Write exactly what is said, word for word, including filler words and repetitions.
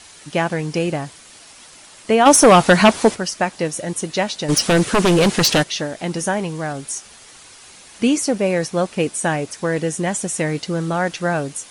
gathering data. They also offer helpful perspectives and suggestions for improving infrastructure and designing roads. These surveyors locate sites where it is necessary to enlarge roads,